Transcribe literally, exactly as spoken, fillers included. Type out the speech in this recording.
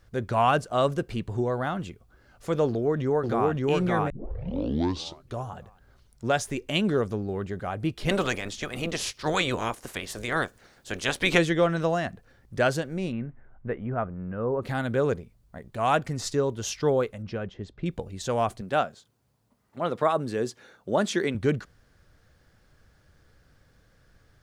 the gods of the people who are around you. For the Lord your God, Lord your God, your God, lest the anger of the Lord your God be kindled against you, and he destroy you off the face of the earth. So just because you're going into the land doesn't mean that you have no accountability. Right? God can still destroy and judge his people. He so often does. One of the problems is, once you're in good